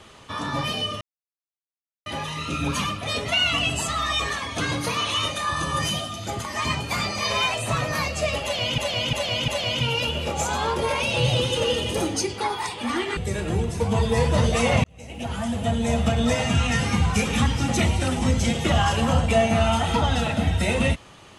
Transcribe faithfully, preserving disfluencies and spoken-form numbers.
तेरा रूप बल्ले बल्ले, गाल बल्ले बल्ले, देखा तुझे तो मुझे प्यार हो गया।